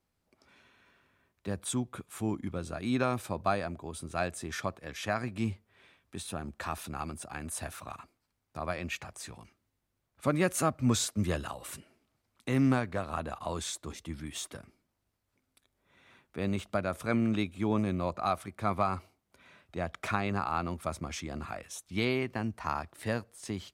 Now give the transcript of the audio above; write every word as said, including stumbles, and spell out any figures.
Der Zug fuhr über Saida, vorbei am großen Salzsee Schott el-Scherigi, bis zu einem Kaff namens Ein Zefra. Da war Endstation. Von jetzt ab mussten wir laufen. Immer geradeaus durch die Wüste. Wer nicht bei der Fremdenlegion in Nordafrika war, der hat keine Ahnung, was marschieren heißt. Jeden Tag vierzig